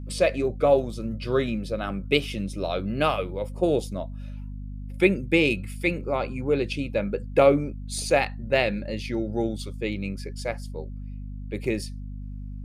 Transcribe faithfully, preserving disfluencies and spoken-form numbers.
set your goals and dreams and ambitions low. No, of course not. Think big, think like you will achieve them, but don't set them as your rules for feeling successful, because